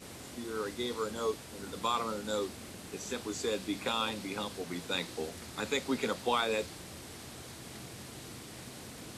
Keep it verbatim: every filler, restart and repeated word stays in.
I gave her a note, and at the bottom of the note, it simply said, be kind, be humble, be thankful. I think we can apply that